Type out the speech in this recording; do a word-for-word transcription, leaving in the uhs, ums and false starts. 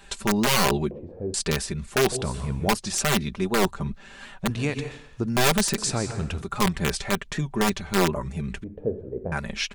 The lull which his hostess enforced on him was decidedly welcome, and yet the nervous excitement of the contest had too great a hold on him to be totally banished.